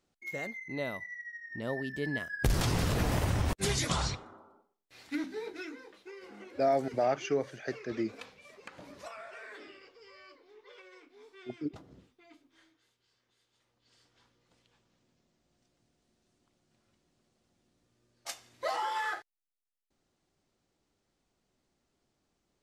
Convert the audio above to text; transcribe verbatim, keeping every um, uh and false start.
Then? No. No, we did not. لا ما بعرفش هو في الحتة دي.